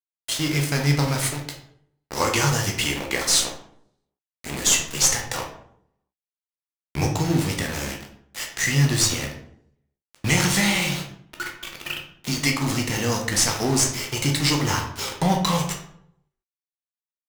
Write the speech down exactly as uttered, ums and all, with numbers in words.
pied effané par ma faute. Regarde à tes pieds, mon garçon. Une surprise t'attend. Moko ouvrit un œil, puis un deuxième. Merveille! Il découvrit alors que sa rose était toujours là, encore